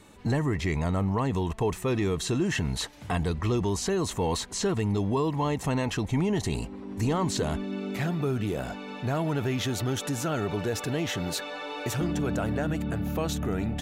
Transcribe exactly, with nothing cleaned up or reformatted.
Leveraging an unrivaled portfolio of solutions and a global sales force serving the worldwide financial community, the answer, Cambodia, now one of Asia's most desirable destinations, is home to a dynamic and fast-growing